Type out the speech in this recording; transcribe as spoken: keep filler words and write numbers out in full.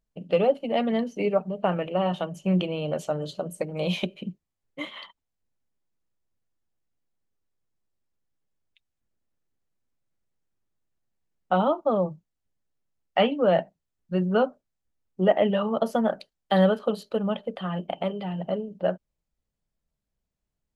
دلوقتي الام ان امس دي الواحدة تعمل لها خمسين جنيه مثلا، مش خمسة جنيه. اه، ايوه، بالظبط. لا، اللي هو اصلا انا بدخل السوبر ماركت على الاقل على الاقل